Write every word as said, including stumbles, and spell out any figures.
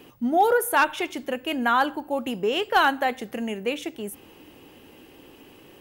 ಮೂರು ಸಾಕ್ಷ್ಯ ಚಿತ್ರಕ್ಕೆ ನಾಲ್ಕು ಕೋಟಿ ಬೇಕಾ ಅಂತ ಚಿತ್ರ ನಿರ್ದೇಶಕಿ